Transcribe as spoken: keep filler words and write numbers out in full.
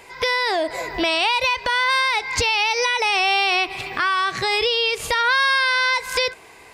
मेरे बच्चे लड़े आखिरी